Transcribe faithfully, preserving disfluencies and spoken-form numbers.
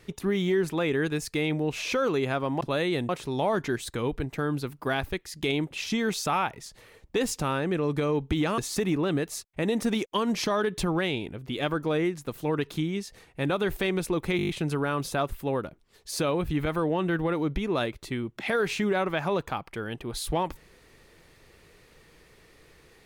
Three years later, this game will surely have a much play and much larger scope in terms of graphics, game, sheer size. This time, it'll go beyond the city limits and into the uncharted terrain of the Everglades, the Florida Keys, and other famous locations around South Florida. So, if you've ever wondered what it would be like to parachute out of a helicopter into a swamp